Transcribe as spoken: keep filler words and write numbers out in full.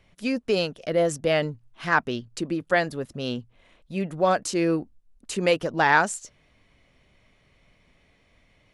If you think it has been happy to be friends with me, you'd want to, to make it last.